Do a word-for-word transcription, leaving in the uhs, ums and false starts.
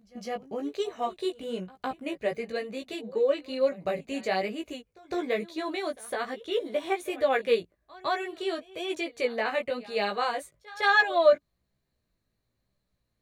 जब उनकी hockey team अपने प्रतिद्वंदी के गोल की ओर बढ़ती जा रही थी तो लड़कियों में उत्साह की लहर सी दौड़ गई और उनकी उत्तेजित चिल्लाहटों की आवाज चारों ओर।